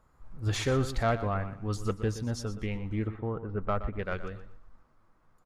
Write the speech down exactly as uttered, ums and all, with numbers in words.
The show's tagline was "The business of being beautiful is about to get ugly".